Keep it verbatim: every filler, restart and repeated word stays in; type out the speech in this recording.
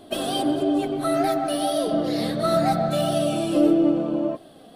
You're all I need, all I need.